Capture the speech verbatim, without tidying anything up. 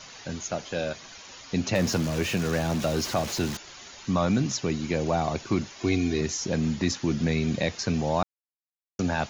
and such a intense emotion around those types of moments where you go, wow, I could win this and this would mean X and Y. It doesn't happen